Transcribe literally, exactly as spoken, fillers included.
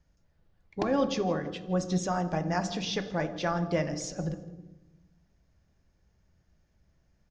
Royal George was designed by Master Shipwright John Dennis of the